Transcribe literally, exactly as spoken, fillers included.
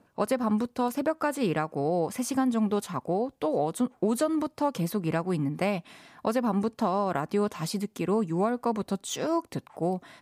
어젯밤부터 새벽까지 일하고 세 시간 정도 자고 또 어전, 오전부터 계속 일하고 있는데 어젯밤부터 라디오 다시 듣기로 유월 거부터 쭉 듣고